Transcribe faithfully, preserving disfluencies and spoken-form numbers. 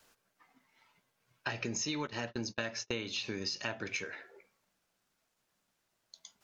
I can see what happens backstage through this aperture.